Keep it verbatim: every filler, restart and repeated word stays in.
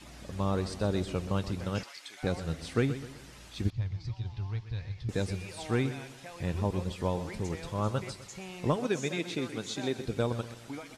Amari Studies from nineteen ninety to two thousand three. She became Executive Director in two thousand three and holding this role until retirement. Along with her many achievements, she led the development